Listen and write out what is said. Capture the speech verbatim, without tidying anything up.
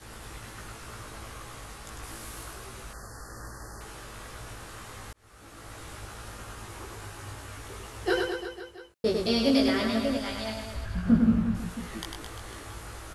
Ê, cái này lại nha, cái này lại nha.